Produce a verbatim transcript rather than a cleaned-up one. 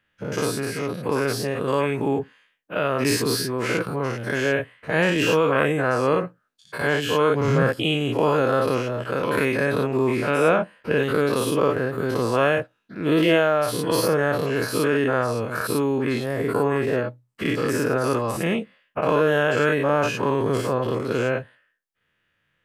Poder todo ningú diskusiu, všechno možné. Takže každý človek má iný názor, každý človek môže mať iný pohľad na to, že napríklad, okej, tento mu vychádza, pre niekoho je to super, pre niekoho je to zlé. Ľudia sú postavení na tom, že chcú vedieť názor, chcú byť v nejakej komunite a pýtať sa na to vlastný, ale ne, že máš ponúknuť to, pretože